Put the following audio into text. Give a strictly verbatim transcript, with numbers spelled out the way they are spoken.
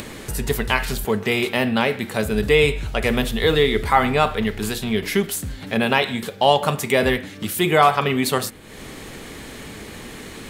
to different actions for day and night, because in the day, like I mentioned earlier, you're powering up and you're positioning your troops, and at night you all come together, you figure out how many resources